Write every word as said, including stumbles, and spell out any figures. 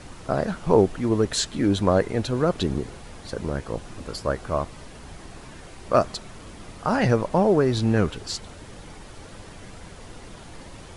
"I hope you will excuse my interrupting you," said Michael, with a slight cough. "But I have always noticed